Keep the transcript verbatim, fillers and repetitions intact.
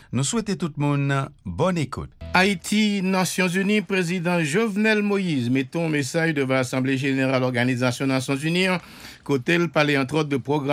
Nous souhaitons tout le monde bonne écoute. Haïti, Nations Unies, président Jovenel Moïse, mettons un message devant l'Assemblée générale de l'Organisation des Nations Unies, côté le palais entre autres de programme